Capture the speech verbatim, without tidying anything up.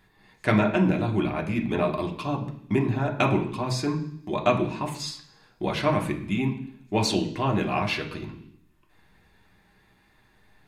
كما أن له العديد من الألقاب، منها أبو القاسم وأبو حفص وشرف الدين وسلطان العاشقين.